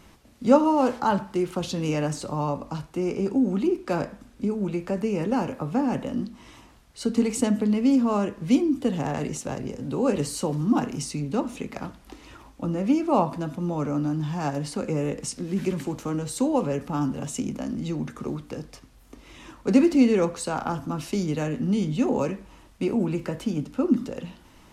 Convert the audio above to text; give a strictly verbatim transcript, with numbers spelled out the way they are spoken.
Jag har alltid fascinerats av att det är olika i olika delar av världen. Så till exempel när vi har vinter här i Sverige, då är det sommar i Sydafrika. Och när vi vaknar på morgonen här så är det, ligger de fortfarande och sover på andra sidan jordklotet. Och det betyder också att man firar nyår vid olika tidpunkter.